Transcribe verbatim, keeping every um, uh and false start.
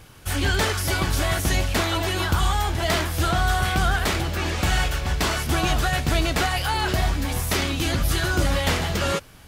You look so classic on your own before. Bring it back, bring it back, oh. Let me see you do it.